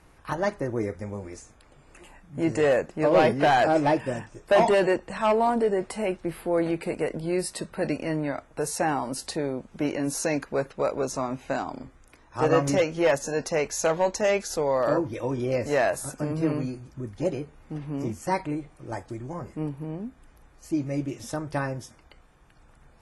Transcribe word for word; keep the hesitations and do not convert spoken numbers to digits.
I like the way of the movies. You did. You oh, like yeah, that. I like that. But oh. did it? How long did it take before you could get used to putting in your the sounds to be in sync with what was on film? How did it take? Yes. Did it take several takes or? Oh, yeah, oh yes. Yes. Uh, until mm-hmm. we would get it mm-hmm. exactly like we'd want it. Mm-hmm. See, maybe sometimes